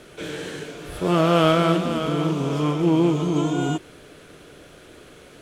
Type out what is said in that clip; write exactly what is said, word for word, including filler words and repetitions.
فانظروا